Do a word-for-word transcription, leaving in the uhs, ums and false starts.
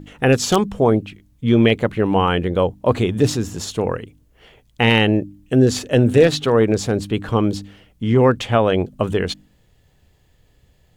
And at some point, you make up your mind and go, okay, this is the story. And and this and their story, in a sense, becomes your telling of theirs.